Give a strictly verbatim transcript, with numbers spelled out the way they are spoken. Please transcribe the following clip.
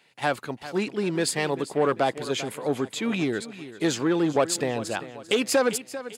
have completely mishandled the quarterback position for over two years is really what stands out. eight seven